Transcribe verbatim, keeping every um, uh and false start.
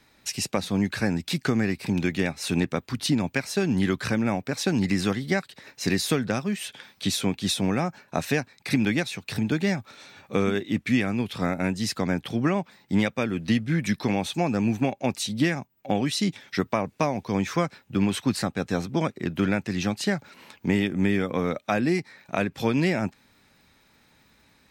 ce qui se passe en Ukraine et qui commet les crimes de guerre, ce n'est pas Poutine en personne, ni le Kremlin en personne, ni les oligarques, c'est les soldats russes qui sont, qui sont là à faire crime de guerre sur crime de guerre. Euh, et puis un autre indice quand même troublant, il n'y a pas le début du commencement d'un mouvement anti-guerre en Russie. Je ne parle pas, encore une fois, de Moscou, de Saint-Pétersbourg et de l'intelligentsia, mais, mais euh, allez, allez, prenez un